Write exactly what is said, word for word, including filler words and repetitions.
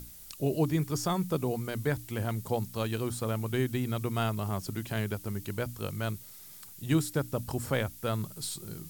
Och, och det intressanta då med Betlehem kontra Jerusalem, och det är ju dina domäner här så du kan ju detta mycket bättre, men just detta profeten